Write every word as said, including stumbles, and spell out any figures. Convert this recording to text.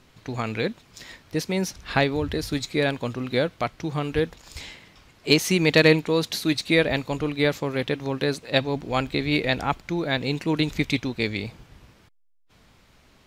two hundred. This means high voltage switchgear and control gear part two hundred, A C metal enclosed switchgear and control gear for rated voltage above one K V and up to and including fifty-two K V.